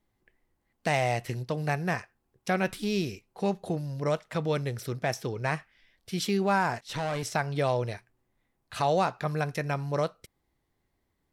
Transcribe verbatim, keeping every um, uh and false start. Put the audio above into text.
แต่ถึงตรงนั้นน่ะเจ้าหน้าที่ควบคุมรถขบวนหนึ่งศูนย์แปดศูนย์นะที่ชื่อว่าชอยซังยอลเนี่ยเขาอ่ะกำลังจะนำรถ